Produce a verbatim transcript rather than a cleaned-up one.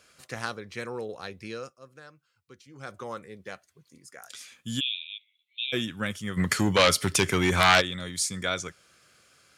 to have a general idea of them, but you have gone in depth with these guys. Yeah, my ranking of Makuba is particularly high. You know, you've seen guys like